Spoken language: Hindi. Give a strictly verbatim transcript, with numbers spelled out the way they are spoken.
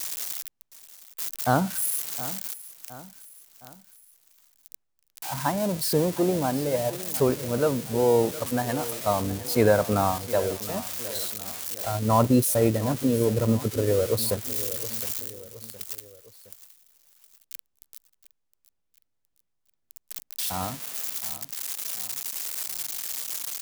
हाँ हाँ हाँ हाँ हाँ यार, स्विमिंग पूल ही मान ले यार। थोड़ी मतलब वो अपना है ना, अम, इधर अपना क्या बोलते हैं, नॉर्थ ईस्ट साइड है ना अपनी, वो ब्रह्मपुत्र रिवर उससे। हाँ